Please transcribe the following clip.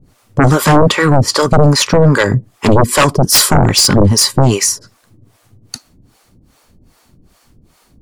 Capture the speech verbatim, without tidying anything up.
Bullet Fountain was still getting stronger, and he felt its force on his face.